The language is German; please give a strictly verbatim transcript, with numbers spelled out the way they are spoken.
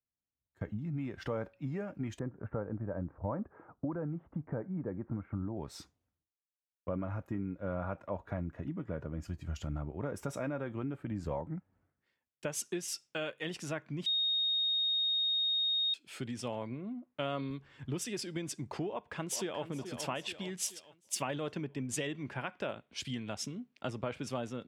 K I? Nee, steuert ihr, nee, steuert entweder einen Freund oder nicht die K I, da geht es nämlich schon los. Weil man hat den, äh, hat auch keinen K I-Begleiter, wenn ich es richtig verstanden habe, oder? Ist das einer der Gründe für die Sorgen? Das ist äh, ehrlich gesagt nicht für die Sorgen. Ähm, lustig ist übrigens, im Koop kannst Koop du ja auch, wenn du zu zweit spielst, zwei Leute mit demselben Charakter spielen lassen. Also beispielsweise